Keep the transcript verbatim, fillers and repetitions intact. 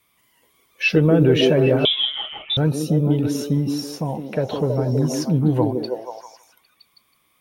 Chemin de Chaillat, vingt-six mille six cent quatre-vingt-dix Bouvante